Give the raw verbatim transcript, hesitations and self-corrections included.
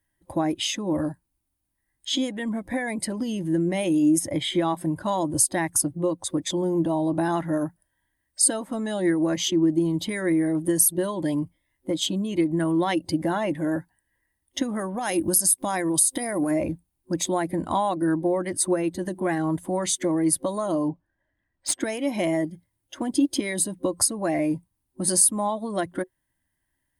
quite sure. She had been preparing to leave the maze, as she often called the stacks of books which loomed all about her. So familiar was she with the interior of this building that she needed no light to guide her. To her right was a spiral stairway, which like an auger bored its way to the ground four stories below. Straight ahead, twenty tiers of books away, was a small electric